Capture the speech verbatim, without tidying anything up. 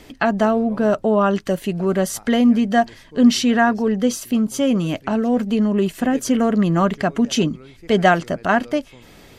adaugă o altă figură splendidă în șiragul de sfințenie al Ordinului Fraților Minori Capucini. Pe de altă parte,